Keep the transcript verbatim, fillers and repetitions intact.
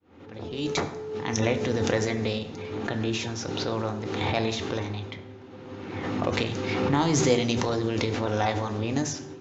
heat and led to the present day conditions observed on the hellish planet. Okay, now is there any possibility for life on Venus?